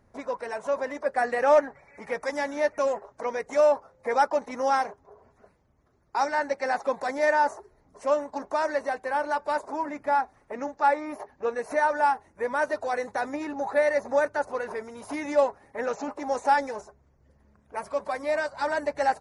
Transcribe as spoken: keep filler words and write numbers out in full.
que lanzó Felipe Calderón y que Peña Nieto prometió que va a continuar. Hablan de que las compañeras son culpables de alterar la paz pública en un país donde se habla de más de cuarenta mil mujeres muertas por el feminicidio en los últimos años. Las compañeras hablan de que las